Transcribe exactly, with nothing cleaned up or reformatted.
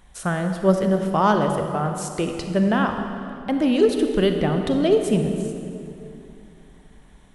Science was in a far less advanced state than now, and they used to put it down to laziness.